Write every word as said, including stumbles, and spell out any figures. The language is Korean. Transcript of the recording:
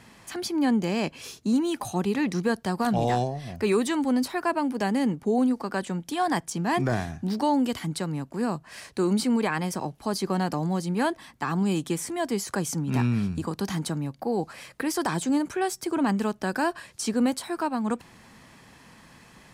삼십 년대에 이미 거리를 누볐다고 합니다. 그러니까 요즘 보는 철가방보다는 보온 효과가 좀 뛰어났지만 네. 무거운 게 단점이었고요. 또 음식물이 안에서 엎어지거나 넘어지면 나무에 이게 스며들 수가 있습니다. 음. 이것도 단점이었고 그래서 나중에는 플라스틱으로 만들었다가 지금의 철가방으로